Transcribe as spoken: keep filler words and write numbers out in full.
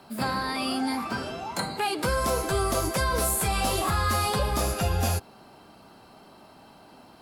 Vine. Hey boo boo, go say hi.